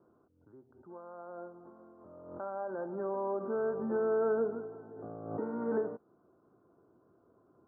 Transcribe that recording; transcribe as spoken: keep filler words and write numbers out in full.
Victoire à l'agneau de Dieu.